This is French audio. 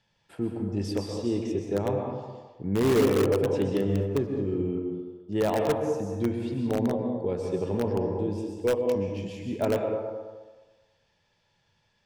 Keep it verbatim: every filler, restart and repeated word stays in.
feu, coupe des sorciers, et cetera. Mais euh, en fait, il y a une espèce de. Il y a, en fait, c'est deux films en un, quoi. C'est vraiment genre deux histoires, tu, tu suis à la fois.